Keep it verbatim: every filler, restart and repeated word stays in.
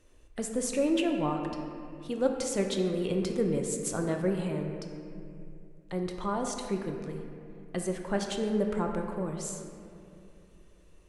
As the stranger walked, he looked searchingly into the mists on every hand, and paused frequently, as if questioning the proper course.